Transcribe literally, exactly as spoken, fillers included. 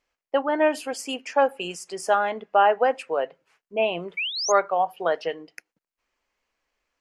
The winners receive trophies designed by Wedgwood, named for a golf legend.